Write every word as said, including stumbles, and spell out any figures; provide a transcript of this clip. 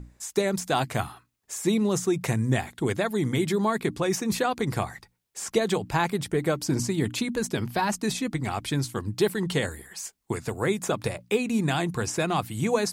Stamps dot com. Seamlessly connect with every major marketplace and shopping cart. Schedule package pickups and see your cheapest and fastest shipping options from different carriers, with rates up to eighty-nine percent off U S